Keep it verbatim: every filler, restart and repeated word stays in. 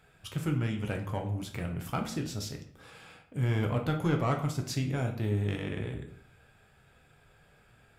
skal følge med i, hvordan kongehuset gerne vil fremstille sig selv. Øh, og der kunne jeg bare konstatere, at øh,